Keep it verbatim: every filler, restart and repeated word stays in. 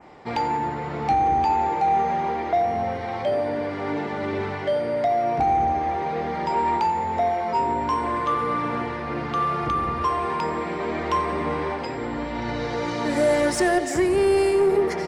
There's a dream